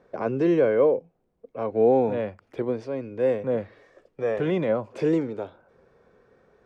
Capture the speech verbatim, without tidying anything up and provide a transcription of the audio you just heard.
안 들려요 라고 네. 대본에 써있는데 네. 네. 들리네요. 들립니다.